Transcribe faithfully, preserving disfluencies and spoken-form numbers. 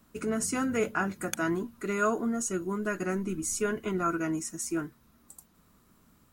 La designación de al-Qahtani creó una segunda gran división en la organización.